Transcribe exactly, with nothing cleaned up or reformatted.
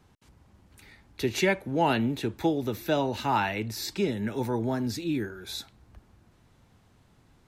To check one to pull the fell hide skin over one's ears.